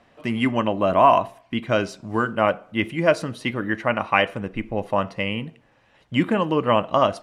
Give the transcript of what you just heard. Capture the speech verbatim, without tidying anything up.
something you want to let off, because we're not, if you have some secret you're trying to hide from the people of Fontaine, you can unload it on us,